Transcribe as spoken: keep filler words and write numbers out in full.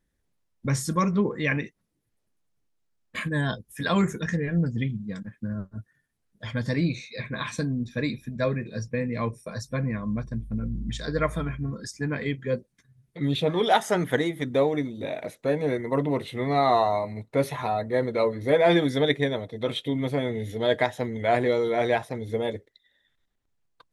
بس برضو يعني احنا في الاول وفي الاخر ريال مدريد، يعني احنا احنا تاريخ، احنا احسن فريق في الدوري الاسباني او في اسبانيا عامه. فانا مش قادر افهم احنا ناقص لنا ايه بجد. مش هنقول احسن فريق في الدوري الاسباني، لان برضو برشلونه مكتسحه جامد قوي زي الاهلي والزمالك. هنا ما تقدرش تقول مثلا ان الزمالك احسن من الاهلي ولا الاهلي احسن من الزمالك.